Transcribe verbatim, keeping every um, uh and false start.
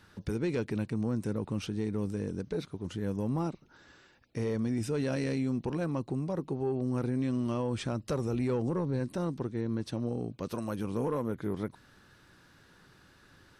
Pedro Veiga, que naquel momento era o conselleiro de, de pesca, o conselleiro do mar, eh, me dice, oi, hai aí un problema cun barco, vou unha reunión ao xa tarde ali ao Grove e tal, porque me chamou o patrón maior do Grove, creo,